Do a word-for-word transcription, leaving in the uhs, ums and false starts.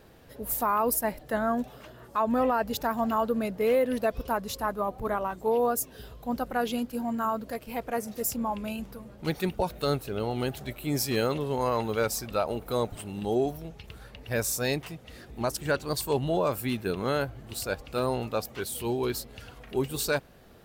o F A O Sertão. Ao meu lado está Ronaldo Medeiros, deputado estadual por Alagoas. Conta pra gente, Ronaldo, o que é que representa esse momento? Muito importante, né? Um momento de quinze anos, uma universidade, um campus novo, recente, mas que já transformou a vida, não é? Do sertão, das pessoas. Hoje o sertão